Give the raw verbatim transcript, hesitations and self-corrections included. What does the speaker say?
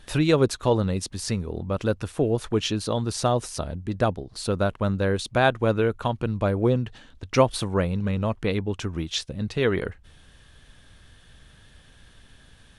three of its colonnades be single, but let the fourth, which is on the south side, be double, so that when there is bad weather accompanied by wind, the drops of rain may not be able to reach the interior.